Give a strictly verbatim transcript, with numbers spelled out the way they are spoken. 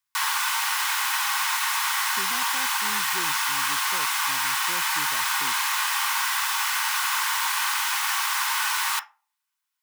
Tinapa Free Zone and Resort na my Cross River State.